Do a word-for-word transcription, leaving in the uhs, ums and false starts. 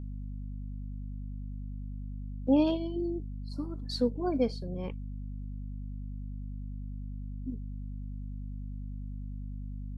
ええ、そうだ、すごいですね。